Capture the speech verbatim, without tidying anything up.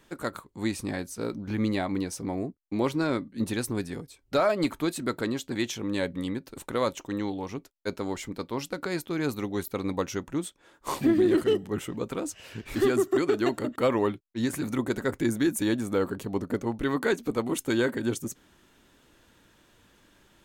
как выясняется, для меня, мне самому, можно интересного делать. Да, никто тебя, конечно, вечером не обнимет, в кроваточку не уложит. Это, в общем-то, тоже такая история. С другой стороны, большой плюс. У меня как бы большой матрас. Я сплю на нем как король. Если вдруг это как-то изменится, я не знаю, как я буду к этому привыкать, потому что я, конечно,